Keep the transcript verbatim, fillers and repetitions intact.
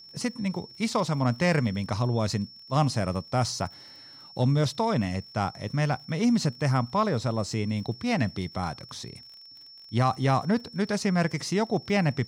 sitten niin kuin iso semmoinen termi, minkä haluaisin lanseerata tässä, on myös toinen, että, että meillä, me ihmiset tehdään paljon sellaisia niin kuin pienempiä päätöksiä. Ja, ja nyt, nyt esimerkiksi joku pienempi